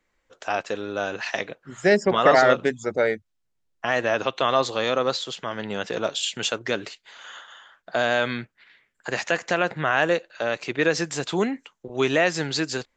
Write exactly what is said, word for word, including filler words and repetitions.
بتاعت ال- الحاجة. ازاي معلقة سكر على صغيرة. البيتزا طيب؟ عادي عادي، حط معلقة صغيرة بس واسمع مني ما تقلقش مش هتجلي. أم، هتحتاج ثلاث معالق آه، كبيرة زيت زيتون، ولازم زيت زيتون